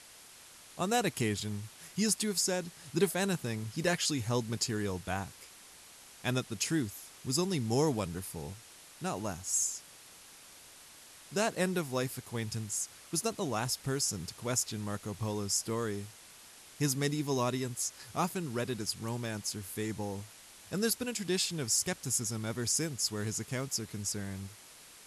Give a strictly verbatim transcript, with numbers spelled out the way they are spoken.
On that occasion, he is to have said that if anything, he'd actually held material back, and that the truth was only more wonderful, not less. That end-of-life acquaintance was not the last person to question Marco Polo's story. His medieval audience often read it as romance or fable, and there's been a tradition of skepticism ever since where his accounts are concerned.